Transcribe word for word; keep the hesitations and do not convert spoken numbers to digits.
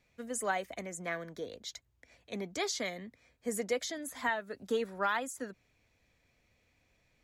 of his life and is now engaged. In addition, his addictions have gave rise to the